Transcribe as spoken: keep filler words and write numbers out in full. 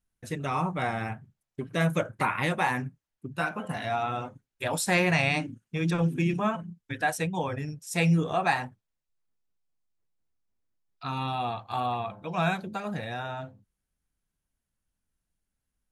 trên đó, và chúng ta vận tải các bạn, chúng ta có thể ờ, kéo xe nè, như trong phim á, người ta sẽ ngồi lên xe ngựa các bạn. Ờ, ờ, đúng rồi á, chúng ta có thể ờ,